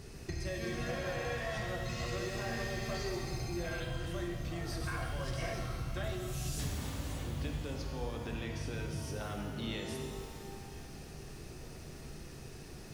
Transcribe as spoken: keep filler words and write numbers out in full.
Dipters for the Lexus um, E S.